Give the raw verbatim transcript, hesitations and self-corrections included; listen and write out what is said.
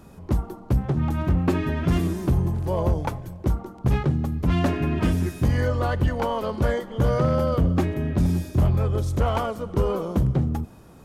Move on. If you feel like you wanna make love under the stars above,